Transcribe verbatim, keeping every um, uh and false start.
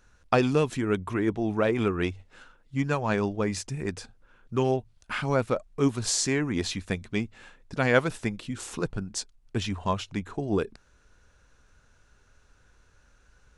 I love your agreeable raillery. You know I always did. Nor, however over-serious you think me, did I ever think you flippant, as you harshly call it.